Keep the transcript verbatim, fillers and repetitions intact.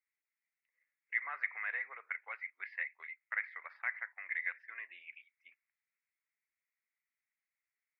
Rimase come regola per quasi due secoli presso la Sacra Congregazione dei Riti.